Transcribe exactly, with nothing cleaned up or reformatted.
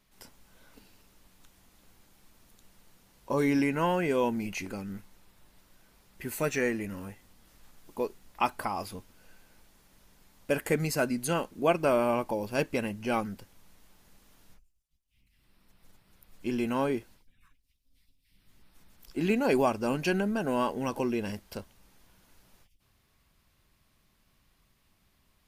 O Illinois o Michigan? Più facile Illinois. Co- a caso. Perché mi sa di zona... Guarda la cosa, è pianeggiante. Illinois? Illinois, guarda, non c'è nemmeno una una collinetta.